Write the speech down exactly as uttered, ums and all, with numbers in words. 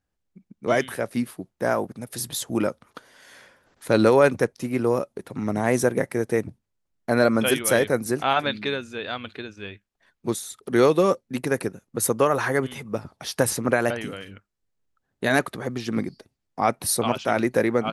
وقاعد مم. خفيف وبتاع وبتنفس بسهولة. فاللي هو انت بتيجي اللي هو طب ما انا عايز ارجع كده تاني. انا لما نزلت ايوه ايوه. ساعتها نزلت اعمل كده ال- ازاي؟ اعمل كده ازاي؟ بص، رياضة دي كده كده، بس تدور على حاجة مم. بتحبها عشان تستمر عليها ايوه كتير. ايوه. يعني انا كنت بحب الجيم جدا، قعدت استمرت عشان عليه تقريبا